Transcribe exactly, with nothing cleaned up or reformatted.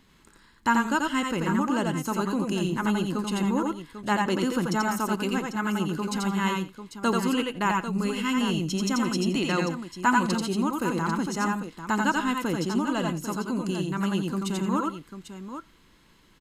tăng gấp hai phẩy năm mươi mốt lần so với cùng kỳ năm hai nghìn không trăm hai mươi mốt, đạt bảy mươi tư phần trăm so với kế hoạch năm hai nghìn không trăm hai mươi hai. Tổng du lịch đạt mười hai nghìn chín trăm mười chín tỷ đồng, tăng một trăm chín mươi mốt phẩy tám phần trăm, tăng gấp hai phẩy chín mươi mốt lần so với cùng kỳ năm hai nghìn không trăm hai mươi mốt.